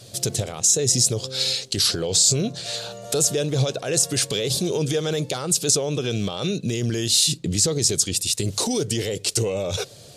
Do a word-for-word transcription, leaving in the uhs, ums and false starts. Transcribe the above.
auf der Terrasse. Es ist noch geschlossen. Das werden wir heute alles besprechen und wir haben einen ganz besonderen Mann, nämlich, wie sage ich es jetzt richtig, den Kurdirektor.